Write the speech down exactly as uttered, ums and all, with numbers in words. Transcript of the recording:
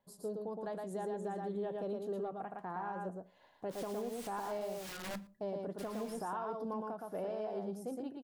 se tu encontrar e fizer amizade, eles já querem te levar pra casa, pra te almoçar, é, é, pra te almoçar ou tomar um café. A gente sempre